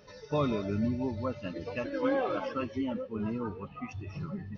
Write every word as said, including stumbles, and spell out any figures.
Paul, le nouveau voisin de Cathy, a choisi un poney au refuge des chevaux.